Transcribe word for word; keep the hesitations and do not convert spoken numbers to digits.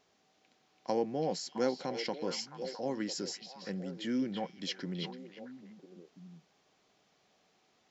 Our malls welcome shoppers of all races and we do not discriminate.